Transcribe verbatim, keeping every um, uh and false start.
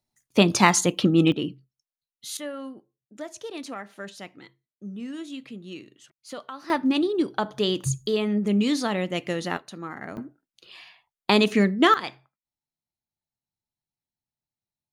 fantastic community. So let's get into our first segment, news you can use. So I'll have many new updates in the newsletter that goes out tomorrow. And if you're not